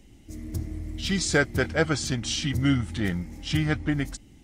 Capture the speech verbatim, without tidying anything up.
She said that ever since she moved in, she had been ex-